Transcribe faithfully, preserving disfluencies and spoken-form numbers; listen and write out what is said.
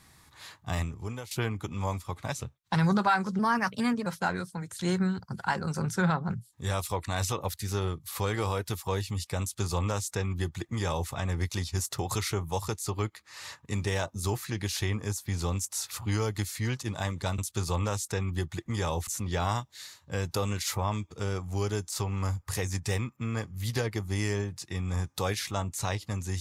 Einen wunderschönen guten Morgen, Frau Kneißl. Einen wunderbaren guten Morgen auch Ihnen, lieber Flavio von Wix Leben und all unseren Zuhörern. Ja, Frau Kneißl, auf diese Folge heute freue ich mich ganz besonders, denn wir blicken ja auf eine wirklich historische Woche zurück, in der so viel geschehen ist wie sonst früher gefühlt in einem ganz besonders, denn wir blicken ja auf ein Jahr. Äh, Donald Trump äh, wurde zum Präsidenten wiedergewählt. In Deutschland zeichnen sich